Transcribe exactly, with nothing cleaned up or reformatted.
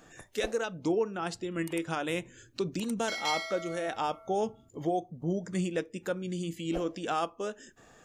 कि अगर आप दो नाश्ते मंडे खा लें तो दिन भर आपका जो है आपको वो भूख नहीं लगती, कमी नहीं फील होती, आप